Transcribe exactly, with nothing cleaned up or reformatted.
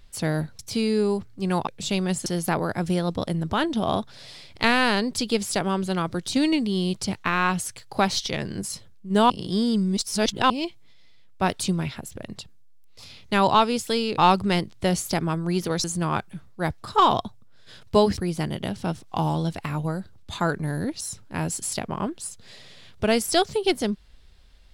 or two, you know, Seamuses that were available in the bundle, and to give stepmoms an opportunity to ask questions, not me, but to my husband. Now, obviously, augment the stepmom resources, not Rep Call, both representative of all of our partners as stepmoms. But I still think it's important